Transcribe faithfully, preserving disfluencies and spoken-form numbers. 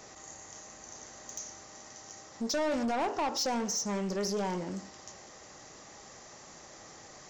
Джой, ну давай пообщаемся с моими друзьями.